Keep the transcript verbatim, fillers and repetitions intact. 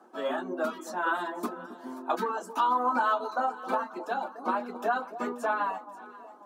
The end of time, I was on, I would look like a duck, like a duck that died.